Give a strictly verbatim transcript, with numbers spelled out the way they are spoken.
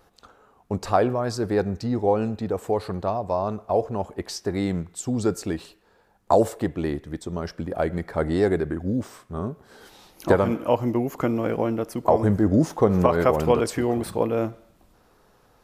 Und teilweise werden die Rollen, die davor schon da waren, auch noch extrem zusätzlich aufgebläht, wie zum Beispiel die eigene Karriere, der Beruf. Ne? Der auch, dann, in, auch im Beruf können neue Rollen dazukommen. Auch im Beruf können neue Rollen dazukommen. Fachkraftrolle, Führungsrolle.